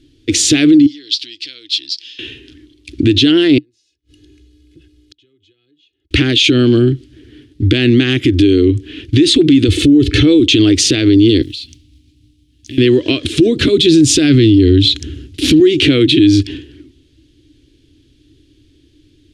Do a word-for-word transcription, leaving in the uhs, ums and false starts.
Like seventy years, three coaches. The Giants, Joe Judge, Pat Shurmur, Ben McAdoo, this will be the fourth coach in like seven years. And they were uh, four coaches in seven years, three coaches